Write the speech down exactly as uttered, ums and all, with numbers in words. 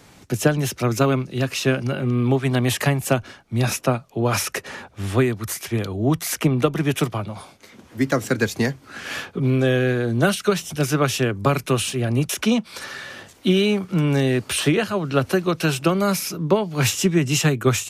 Specjalnie sprawdzałem, jak się n- mówi na mieszkańca miasta Łask w województwie łódzkim. Dobry wieczór panu. Witam serdecznie. Nasz gość nazywa się Bartosz Janicki i przyjechał dlatego też do nas, bo właściwie dzisiaj gości